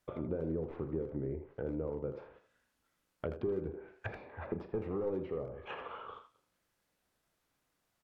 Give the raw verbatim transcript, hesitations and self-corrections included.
then you'll forgive me and know that I did, I did really try.